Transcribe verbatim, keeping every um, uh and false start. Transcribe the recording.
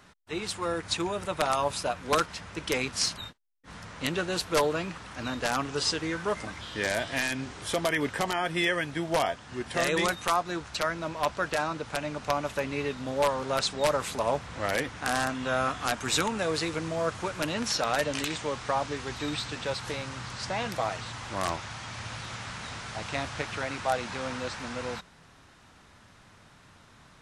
These were two of the valves that worked the gates into this building and then down to the city of Brooklyn. Yeah, and somebody would come out here and do what? Would turn they the... would probably turn them up or down depending upon if they needed more or less water flow. Right. And uh, I presume there was even more equipment inside, and these were probably reduced to just being standbys. Wow. I can't picture anybody doing this in the middle